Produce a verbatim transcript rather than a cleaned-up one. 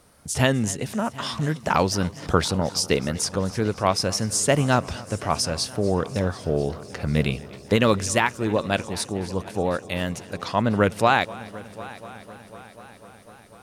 tens, if not one hundred thousand personal statements going through the process and setting up the process for their whole committee. They know exactly what medical schools look for and the common red flag.